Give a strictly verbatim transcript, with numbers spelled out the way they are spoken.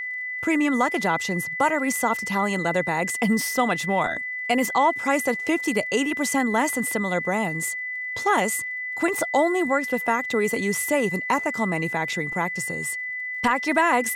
premium luggage options, buttery soft Italian leather bags, and so much more. And is all priced at fifty to eighty percent less than similar brands. Plus, Quince only works with factories that use safe and ethical manufacturing practices. Pack your bags